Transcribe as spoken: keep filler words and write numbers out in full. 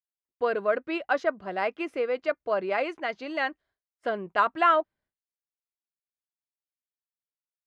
परवडपी अशे भलायकी सेवेचे पर्यायच नाशिल्ल्यान संतापलां हांव.